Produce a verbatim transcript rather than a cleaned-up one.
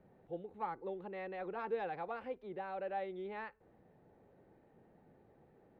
ผมฝากลงคะแนนใน Agoda ด้วยแหละครับว่าให้กี่ดาวใดๆอย่างนี้ฮะ